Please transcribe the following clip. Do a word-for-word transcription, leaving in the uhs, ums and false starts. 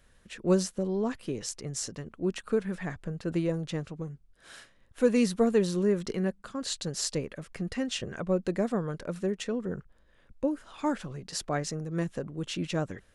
which was the luckiest incident which could have happened to the young gentleman, for these brothers lived in a constant state of contention about the government of their children, both heartily despising the method which each other